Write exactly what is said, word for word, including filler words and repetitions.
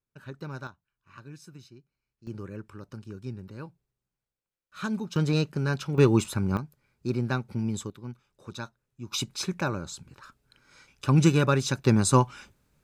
갈 때마다 악을 쓰듯이 이 노래를 불렀던 기억이 있는데요. 한국전쟁이 끝난 천구백오십삼 년 일 인당 국민소득은 고작 육십칠 달러였습니다. 경제개발이 시작되면서